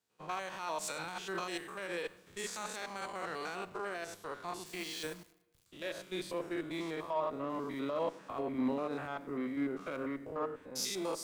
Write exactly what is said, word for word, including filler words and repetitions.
White House and National Credit. Please contact my partner, Lana Perez, for a consultation. Yes, please feel free to give me a call at the number below. I will be more than happy to review your credit report and see what's